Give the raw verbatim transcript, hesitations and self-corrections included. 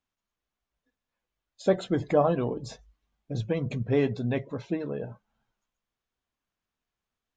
Sex with gynoids has been compared to necrophilia.